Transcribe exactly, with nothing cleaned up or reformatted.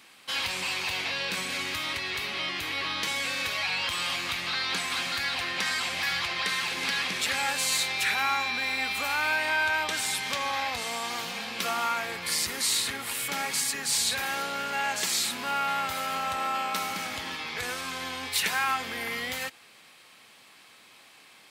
Just tell me why I was born. Like sacrifices and less more. And tell me